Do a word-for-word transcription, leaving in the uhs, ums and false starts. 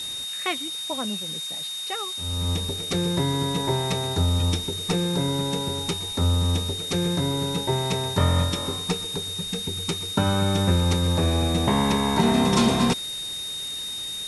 très vite pour un nouveau message. Ciao!